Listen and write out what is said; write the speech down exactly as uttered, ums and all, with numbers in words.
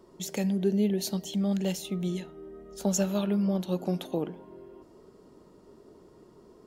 jusqu'à nous donner le sentiment de la subir, sans avoir le moindre contrôle.